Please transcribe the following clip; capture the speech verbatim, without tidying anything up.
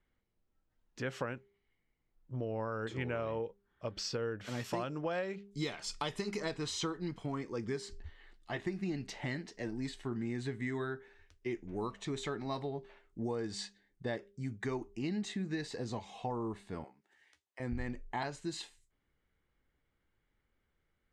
different, more, totally. you know, absurd, and fun think, way. Yes. I think at a certain point, like this, I think the intent, at least for me as a viewer, it worked to a certain level, was that you go into this as a horror film. And then as this